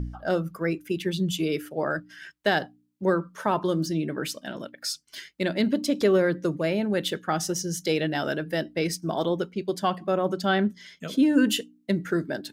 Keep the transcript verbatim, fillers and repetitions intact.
of great features in G A four that were problems in Universal Analytics. You know, in particular, the way in which it processes data now, that event-based model that people talk about all the time, yep. huge improvement